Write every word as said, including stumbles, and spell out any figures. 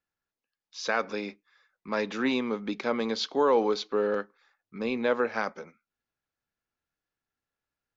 Sadly, my dream of becoming a squirrel whisperer may never happen.